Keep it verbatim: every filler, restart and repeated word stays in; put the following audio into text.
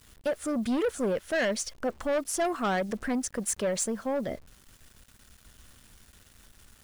It flew beautifully at first, but pulled so hard the prince could scarcely hold it.